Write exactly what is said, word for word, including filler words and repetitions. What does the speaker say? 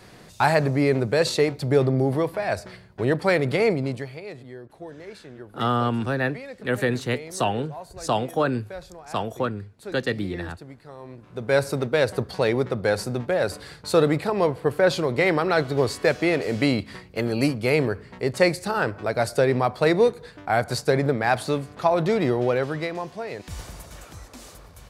I had to be in the best shape to be able to move real fast. When you're playing a game, you need your hands, your coordination, your เพราะฉะนั้น reference check สอง สองคนสองคนก็จะดีนะครับ To become the best of the best, to play with the best of the best. So to become a professional gamer, I'm not just going to step in and be an elite gamer. It takes time. Like I study my playbook, I have to study the maps of Call of Duty or whatever game I'm playing.